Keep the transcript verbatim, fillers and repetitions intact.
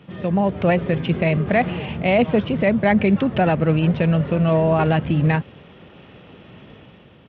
Motto esserci sempre e esserci sempre anche in tutta la provincia e non solo a Latina.